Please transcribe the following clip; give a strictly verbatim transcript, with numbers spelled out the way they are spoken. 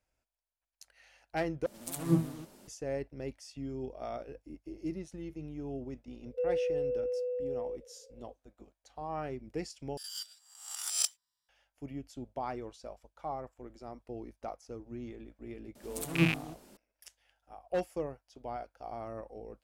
And said makes you uh, it is leaving you with the impression that, you know, it's not the good time this moment for you to buy yourself a car, for example, if that's a really really good uh, uh, offer to buy a car, or